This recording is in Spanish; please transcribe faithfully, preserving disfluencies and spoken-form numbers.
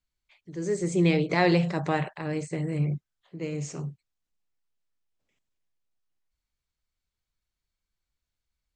Entonces es inevitable escapar a veces de, de eso.